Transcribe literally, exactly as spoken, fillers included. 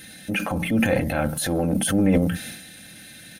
Mensch-Computer-Interaktion zunehmend